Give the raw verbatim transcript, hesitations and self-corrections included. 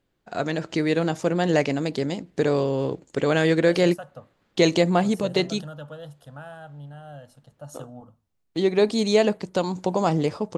A menos que hubiera una forma en la que no me queme, pero, pero bueno, yo creo que el, Exacto. que el que es más Considerando que hipotético, no te puedes quemar ni nada de eso, que estás seguro. yo creo que iría a los que están un poco más lejos,